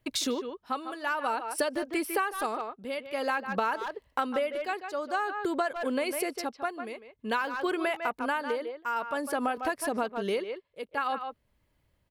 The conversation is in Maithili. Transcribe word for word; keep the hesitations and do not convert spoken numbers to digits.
भिक्षु हमलावा सद्धतिस्सासँ भेंट कयलाक बाद अम्बेडकर चौदह अक्टूबर उन्नैस सए छप्पन मे नागपुरमे अपना लेल आ अपन समर्थकसभक लेल एकटा